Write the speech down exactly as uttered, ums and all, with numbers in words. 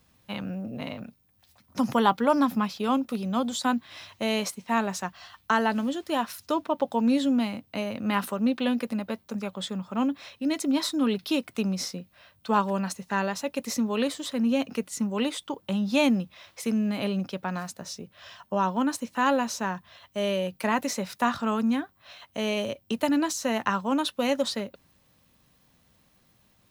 ε, ε, των πολλαπλών ναυμαχιών που γινόντουσαν ε, στη θάλασσα. Αλλά νομίζω ότι αυτό που αποκομίζουμε ε, με αφορμή πλέον και την επέτειο των διακοσίων χρόνων είναι έτσι μια συνολική εκτίμηση του αγώνα στη θάλασσα και τη συμβολή του εν, και τη συμβολή του εν γέννη στην Ελληνική Επανάσταση. Ο αγώνας στη θάλασσα ε, κράτησε επτά χρόνια. Ε, ήταν ένας ε, αγώνας που έδωσε